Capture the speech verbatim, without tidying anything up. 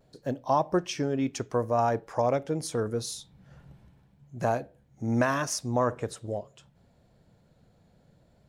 an opportunity to provide product and service that mass markets want.